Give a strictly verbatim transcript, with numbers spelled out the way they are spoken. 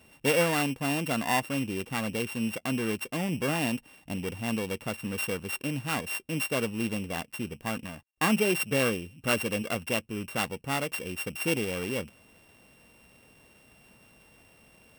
The airline plans on offering the accommodations under its own brand and would handle the customer service in-house instead of leaving that to the partner. Andres Berry, president of JetBlue Travel Products, a subsidiary of